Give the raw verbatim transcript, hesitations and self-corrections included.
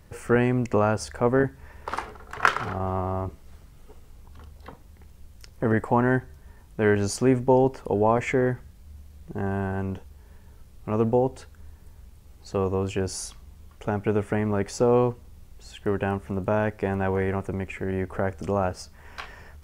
Framed glass cover. Uh, every corner there's a sleeve bolt, a washer, and another bolt. So those just clamp to the frame like so, screw it down from the back, and that way you don't have to make sure you crack the glass.